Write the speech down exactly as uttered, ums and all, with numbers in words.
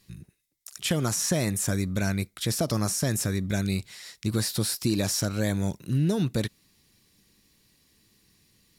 c'è un'assenza di brani, c'è stata un'assenza di brani di questo stile a Sanremo, non per